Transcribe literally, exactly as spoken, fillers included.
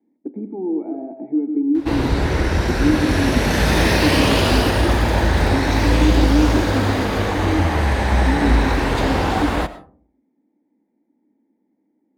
The people uh, who have been using it